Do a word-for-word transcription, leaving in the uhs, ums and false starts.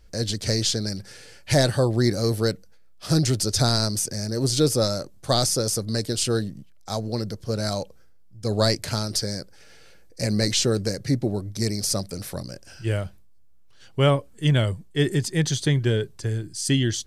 education and had her read over it hundreds of times. And it was just a process of making sure I wanted to put out the right content and make sure that people were getting something from it. Yeah. Well, you know, it, it's interesting to to see your